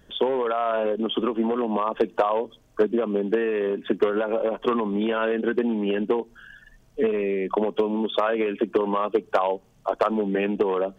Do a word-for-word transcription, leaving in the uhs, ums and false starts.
Eso, ¿verdad? Nosotros fuimos los más afectados, prácticamente el sector de la gastronomía, de entretenimiento, eh, como todo el mundo sabe que es el sector más afectado hasta el momento, ¿verdad?